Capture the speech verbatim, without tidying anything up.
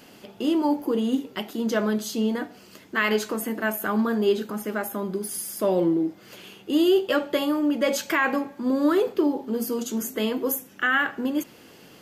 e Mucuri, aqui em Diamantina, na área de concentração, manejo e conservação do solo. E eu tenho me dedicado muito nos últimos tempos a ministrar